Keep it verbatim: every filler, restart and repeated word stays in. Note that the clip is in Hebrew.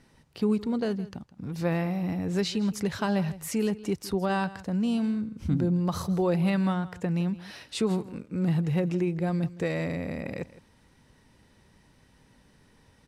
כי הוא התמודד איתה. וזה שהיא מצליחה להציל את יצוריה הקטנים, במחבואיהם הקטנים, שוב, מהדהד לי גם את...